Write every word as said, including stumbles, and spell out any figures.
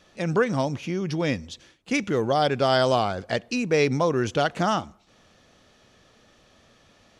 and bring home huge wins. Keep your ride or die alive at ebay motors dot com.